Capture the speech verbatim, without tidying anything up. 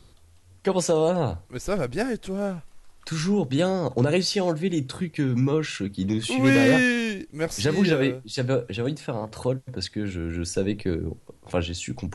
Comment ça va? Mais ça va bien et toi? Toujours bien. On a réussi à enlever les trucs euh, moches qui nous suivaient oui derrière. Merci. J'avoue que j'avais, euh... j'avais, j'avais envie de faire un troll parce que je, je savais que, enfin, j'ai su qu'on